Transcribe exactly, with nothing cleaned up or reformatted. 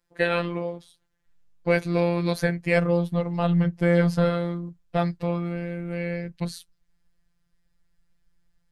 que eran los, pues los, los entierros normalmente, o sea, tanto de, de, pues